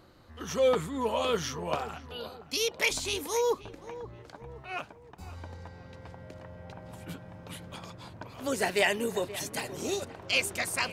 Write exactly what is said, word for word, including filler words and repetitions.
Je vous rejoins. Dépêchez-vous. Vous avez un nouveau petit ami? Est-ce que ça